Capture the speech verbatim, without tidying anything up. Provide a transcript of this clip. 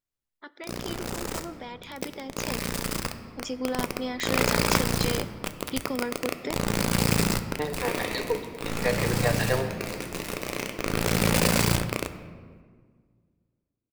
আপনার কি এরকম কোনো ব্যাড হ্যাবিট আছে যেগুলো আপনি আসলে চাচ্ছেন যে রিকভার করতে? হ্যাঁ, হ্যাঁ, এরকম ব্যাড হ্যাবিট আছে যেমন